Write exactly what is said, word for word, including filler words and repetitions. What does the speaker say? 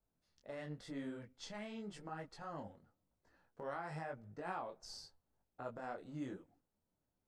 and to change my tone, for I have doubts about you.